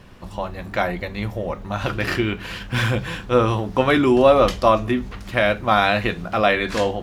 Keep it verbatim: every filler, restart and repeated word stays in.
ละครยังไกลกันนี่โหดมากเลยคือเออผมก็ไม่รู้ว่าแบบตอนที่แคสมาเห็นอะไรในตัวผม